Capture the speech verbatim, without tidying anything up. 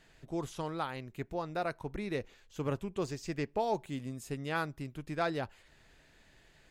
Un corso online che può andare a coprire, soprattutto se siete pochi gli insegnanti in tutta Italia,